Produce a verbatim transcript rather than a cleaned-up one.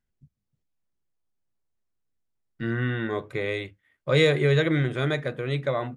Mm, ok. Oye, y ahorita que me mencionas mecatrónica, va un